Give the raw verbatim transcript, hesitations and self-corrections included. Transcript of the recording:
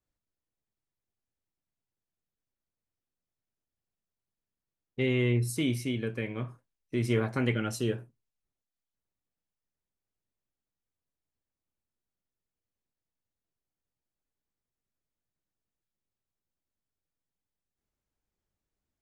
Eh, sí, sí, lo tengo. Sí, sí, es bastante conocido.